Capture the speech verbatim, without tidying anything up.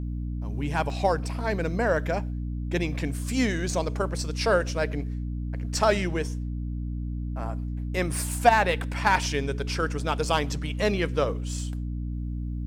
Uh, we have a hard time in America getting confused on the purpose of the church, and I can, I can tell you with uh, emphatic passion that the church was not designed to be any of those.